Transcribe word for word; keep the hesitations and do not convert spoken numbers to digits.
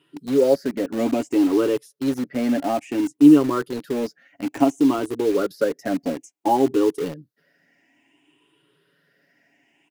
You also get robust analytics, easy payment options, email marketing tools, and customizable website templates, all built in.